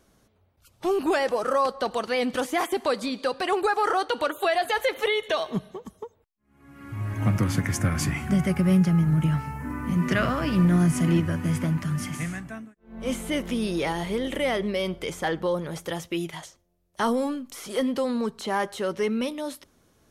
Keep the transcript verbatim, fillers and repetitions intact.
Un huevo roto por dentro se hace pollito, pero un huevo roto por fuera se hace frito. ¿Cuánto hace que está así? Desde que Benjamin murió. Entró y no ha salido desde entonces. Ese día, él realmente salvó nuestras vidas. Aún siendo un muchacho de menos...